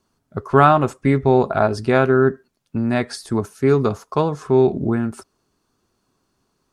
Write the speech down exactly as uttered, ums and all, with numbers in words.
A crowd of people has gathered next to a field of colorful windflowers.